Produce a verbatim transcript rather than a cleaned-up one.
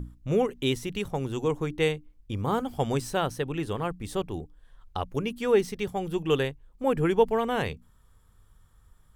মোৰ এ.চি.টি. সংযোগৰ সৈতে ইমান সমস্যা আছে বুলি জনাৰ পিছতো আপুনি কিয় এ.চি.টি. সংযোগ ল'লে মই ধৰিব পৰা নাই।